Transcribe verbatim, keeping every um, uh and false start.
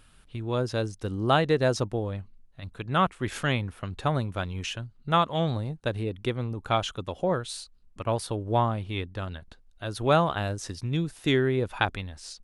He was as delighted as a boy, and could not refrain from telling Vanyusha not only that he had given Lukashka the horse, but also why he had done it, as well as his new theory of happiness.